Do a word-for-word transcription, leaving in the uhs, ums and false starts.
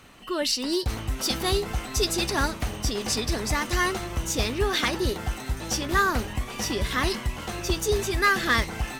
故事一：去飞，去骑乘，去驰骋沙滩，潜入海底，去浪，去嗨，去尽情呐喊，